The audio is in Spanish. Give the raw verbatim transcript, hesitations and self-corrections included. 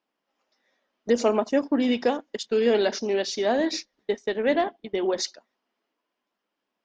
De formación jurídica, estudió en las universidades de Cervera y de Huesca.